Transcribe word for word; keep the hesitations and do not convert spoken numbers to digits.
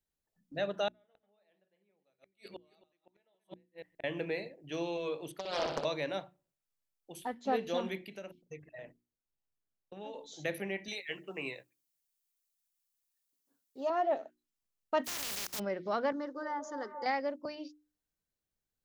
मैं बता रहा हूँ ना, वो एंड नहीं होगा क्योंकि वो आप देखोगे ना उसमें एंड में जो उसका डॉग है ना, अच्छा उसने अच्छा। जॉन विक की तरफ देखा है, तो वो अच्छा डेफिनेटली एंड तो नहीं है। यार, पता नहीं मेरे को, अगर मेरे को तो ऐसा लगता है, अगर कोई